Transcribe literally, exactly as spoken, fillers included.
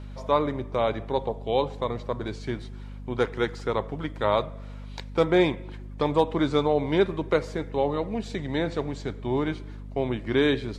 capacidade limitar e protocolos que estarão estabelecidos no decreto que será publicado. Também estamos autorizando o aumento do percentual em alguns segmentos, em alguns setores, como igrejas,